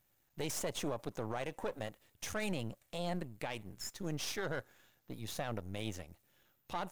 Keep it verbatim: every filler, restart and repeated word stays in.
They set you up with the right equipment, training, and guidance to ensure that you sound amazing. Pod